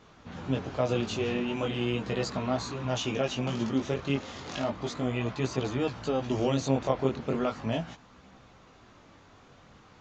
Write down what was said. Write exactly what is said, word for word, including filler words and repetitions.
сме показали, че имали интерес към наши, наши играчи, имали добри оферти, пускаме ги да се развиват. Доволен съм от това, което привляхме.